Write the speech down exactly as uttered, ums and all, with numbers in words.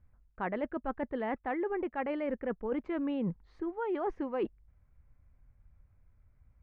கடலுக்கு பக்கத்துல தள்ளுவண்டி கடையில இருக்கிற பொரிச்ச மீன் சுவையோ சுவை.